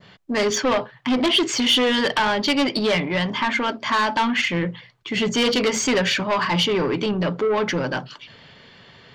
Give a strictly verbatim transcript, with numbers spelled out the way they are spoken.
没错，哎，但是其实呃，这个演员他说他当时就是接这个戏的时候还是有一定的波折的，